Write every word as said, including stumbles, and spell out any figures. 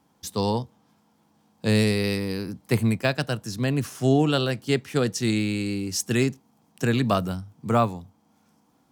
στο ε, τεχνικά καταρτισμένη full, αλλά και πιο έτσι street, τρελή μπάντα. Μπράβο.